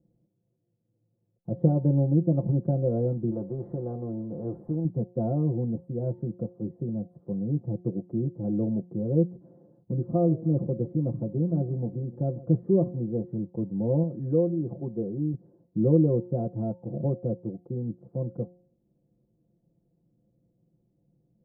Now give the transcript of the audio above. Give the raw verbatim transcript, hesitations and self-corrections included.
השעה הבינלאומית, אנחנו מכאן לרעיון בלעדי שלנו עם ארסין טטר, הוא נשיאה של קפריסין הצפונית, הטורקית, הלא מוכרת. הוא נבחר לפני חודשים אחדים, אז הוא מוביל קו קשוח מזה של קודמו, לא לאיחודאי, לא להוצאת הכוחות הטורקים צפון קפריסין.